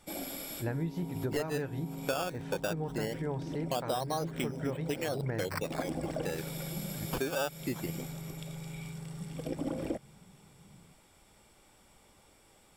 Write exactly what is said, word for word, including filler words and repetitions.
La musique de Barberie est fortement influencée par la musique folklorique roumaine.